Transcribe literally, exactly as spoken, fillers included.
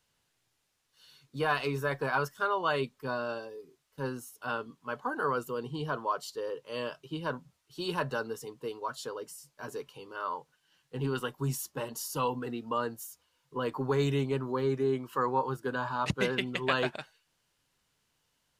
Yeah, exactly. I was kind of like, because uh, um, my partner was the one, he had watched it, and he had he had done the same thing, watched it like as it came out, and he was like, we spent so many months like waiting and waiting for what was gonna happen, yeah. like